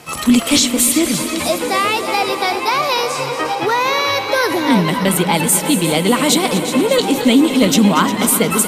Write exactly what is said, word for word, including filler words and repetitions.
خطو لكشف السر. استعد لتندهش وتذهل. المخبز أليس في بلاد العجائب من الاثنين إلى الجمعة السادسة